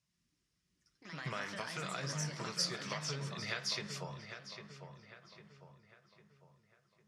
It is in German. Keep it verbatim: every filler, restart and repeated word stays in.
Mein Waffeleisen produziert Waffeln in Herzchenform.